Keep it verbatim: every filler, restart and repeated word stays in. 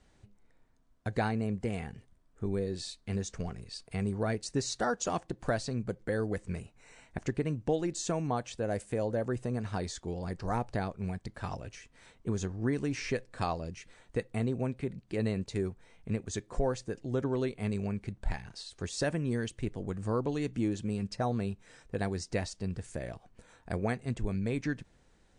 a guy named Dan who is in his twenties, and he writes, "This starts off depressing, but bear with me. After getting bullied so much that I failed everything in high school, I dropped out and went to college. It was a really shit college that anyone could get into, and it was a course that literally anyone could pass. For seven years, people would verbally abuse me and tell me that I was destined to fail. I went into a major